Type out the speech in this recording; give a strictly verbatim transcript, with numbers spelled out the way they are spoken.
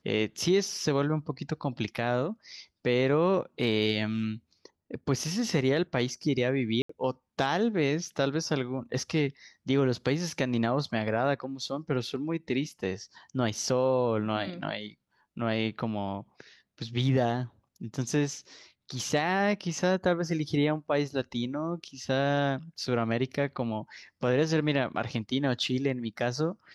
Eh, sí es, se vuelve un poquito complicado, pero em, pues ese sería el país que iría a vivir, o tal vez, tal vez algún, es que digo, los países escandinavos me agrada cómo son, pero son muy tristes. No hay sol, no hay, no Mm, hay, no hay como, pues vida. Entonces, quizá, quizá tal vez elegiría un país latino, quizá Sudamérica, como podría ser, mira, Argentina o Chile en mi caso.